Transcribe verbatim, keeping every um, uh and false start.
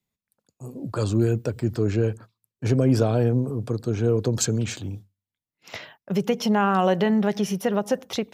ukazuje taky to, že, že mají zájem, protože o tom přemýšlí. Vy teď na leden dva tisíce dvacet tři